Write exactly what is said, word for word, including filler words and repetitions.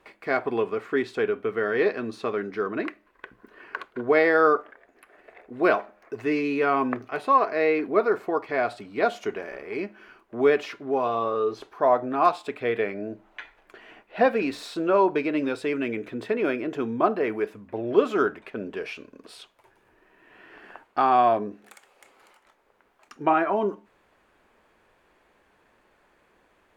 capital of the Free State of Bavaria in southern Germany, where, well, the um, I saw a weather forecast yesterday which was prognosticating heavy snow beginning this evening and continuing into Monday with blizzard conditions. Um, my own